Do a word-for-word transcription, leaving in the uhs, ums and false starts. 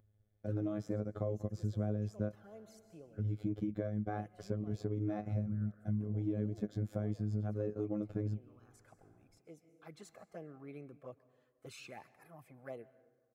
And the nice thing with the Colcos as well is that you can keep going back. So, so we met him, and we, you know, we took some photos and had one of the things. In the last couple of weeks is I just got done reading the book The Shack. I don't know if you read it.